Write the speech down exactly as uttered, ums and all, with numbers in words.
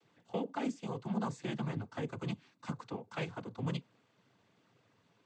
法改正を伴う制度面の改革に各党会派とともに